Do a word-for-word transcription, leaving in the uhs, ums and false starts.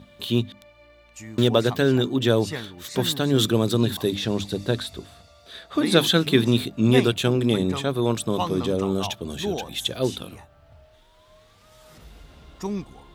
niebagatelny udział w powstaniu zgromadzonych w tej książce tekstów. Choć za wszelkie w nich niedociągnięcia wyłączną odpowiedzialność ponosi oczywiście autor.